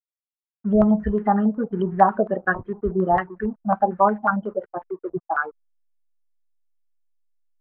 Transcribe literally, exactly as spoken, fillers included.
Viene solitamente utilizzato per partite di rugby, ma talvolta anche per partite di calcio.